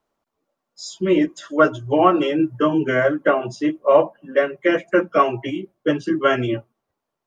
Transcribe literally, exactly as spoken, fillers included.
Smith was born in Dongall Township of Lancaster County, Pennsylvania.